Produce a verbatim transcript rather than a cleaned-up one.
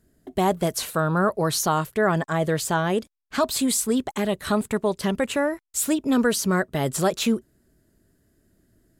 A bed that's firmer or softer on either side helps you sleep at a comfortable temperature. Sleep Number Smart Beds let you